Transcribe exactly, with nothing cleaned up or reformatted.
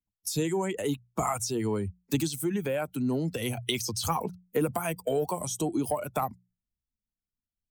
Takeaway er ikke bare takeaway. Det kan selvfølgelig være, at du nogle dage har ekstra travlt, eller bare ikke orker at stå i røg og damp.